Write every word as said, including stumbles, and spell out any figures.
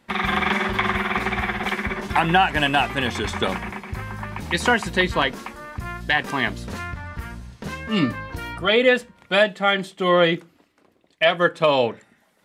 I'm not gonna not finish this stuff. It starts to taste like bad clams. Mmm. Greatest bedtime story ever told.